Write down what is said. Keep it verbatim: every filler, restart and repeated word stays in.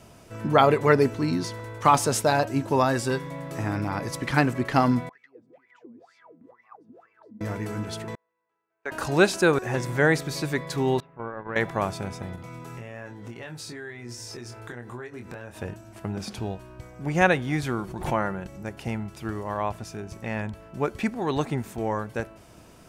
route it where they please, process that, equalize it, and uh, it's kind of become the audio industry. Callisto has very specific tools for array processing, and the M series is going to greatly benefit from this tool. We had a user requirement that came through our offices, and what people were looking for that